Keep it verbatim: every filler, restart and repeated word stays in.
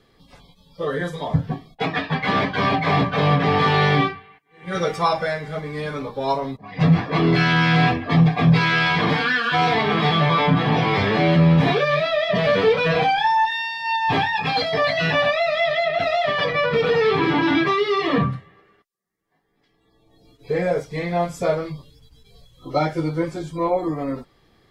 So here's the motor. You can hear the top end coming in and the bottom. Okay, that's gain on seven. Go back to the vintage mode. We're going to